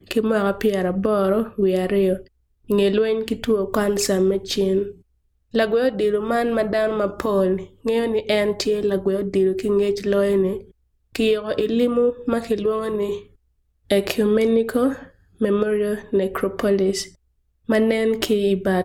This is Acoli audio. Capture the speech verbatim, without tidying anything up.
ki mwaka pyeraboro wiye aryo i nge lweny ki two kansa me cin. Lagwe odilo man ma dano mapol ng'eyo ni en tye lagwe odilo ki ngec loyone kiyiko i limu ma kilwongo ni Ecumenical Memorial Necropolis ma nen ki i bat